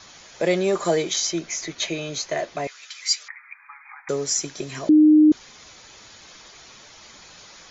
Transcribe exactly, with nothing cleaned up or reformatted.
But a new college seeks to change that by reducing those seeking help.